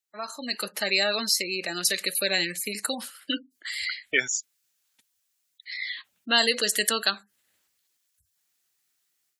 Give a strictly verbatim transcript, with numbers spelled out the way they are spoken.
trabajo me costaría conseguir, a no ser que fuera en el circo. Yes. Vale, pues te toca.